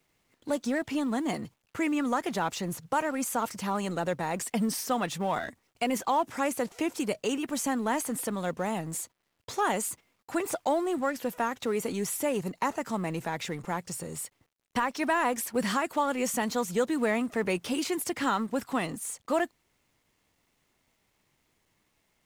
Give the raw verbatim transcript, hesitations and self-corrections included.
Like European linen, premium luggage options, buttery soft Italian leather bags, and so much more. And is all priced at fifty to eighty percent less than similar brands. Plus, Quince only works with factories that use safe and ethical manufacturing practices. Pack your bags with high-quality essentials you'll be wearing for vacations to come with Quince. Go to